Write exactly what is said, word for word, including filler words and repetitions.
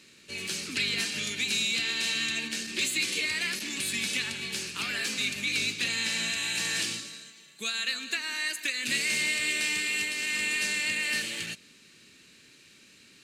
Brilla tu día, ni siquiera es música, ahora en digital. cuarenta es tener.